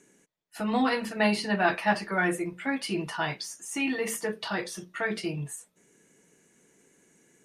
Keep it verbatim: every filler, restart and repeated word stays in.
For more information about categorizing protein types, see List of types of proteins.